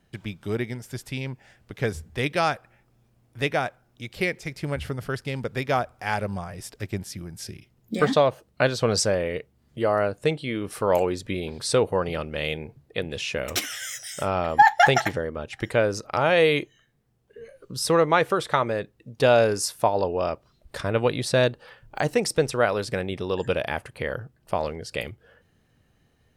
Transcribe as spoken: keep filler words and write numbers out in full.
should be good against this team because they got they got you can't take too much from the first game, but they got atomized against U N C. Yeah. First off, I just want to say, Yara, thank you for always being so horny on Maine in this show. um, thank you very much, because I sort of my first comment does follow up kind of what you said. I think Spencer Rattler is going to need a little bit of aftercare following this game.